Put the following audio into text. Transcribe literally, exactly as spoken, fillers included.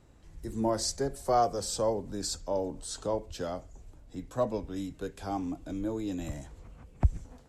If my stepfather sold this old sculpture, he'd probably become a millionaire.